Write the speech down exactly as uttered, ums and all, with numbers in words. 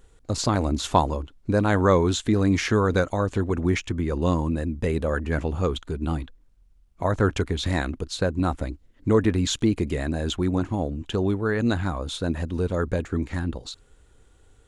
A silence followed. Then I rose, feeling sure that Arthur would wish to be alone, and bade our gentle host good night. Arthur took his hand but said nothing, nor did he speak again as we went home till we were in the house and had lit our bedroom candles.